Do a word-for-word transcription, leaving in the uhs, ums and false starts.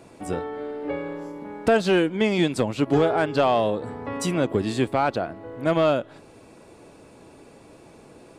子。但是命运总是不会按照既定的轨迹去发展。那么，